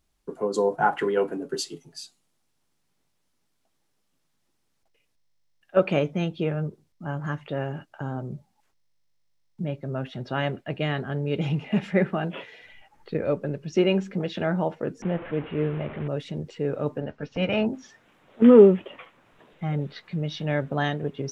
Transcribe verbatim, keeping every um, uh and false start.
proposal after we open the proceedings. Okay, thank you. I'll have to um, make a motion. So I am again unmuting everyone to open the proceedings. Commissioner Holford Smith, would you make a motion to open the proceedings? Moved. And Commissioner Bland, would you